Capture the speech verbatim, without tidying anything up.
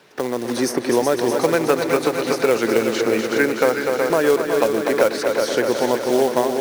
Pełna dwudziestu kilometrów komendant placówki Straży Granicznej w Krynkach, major Paweł Piekarski, z czego ponad połowa